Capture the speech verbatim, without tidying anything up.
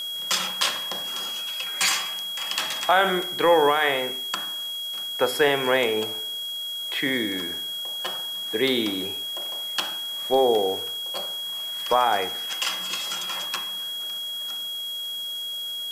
I'm drawing the same line. Two, three, four, five.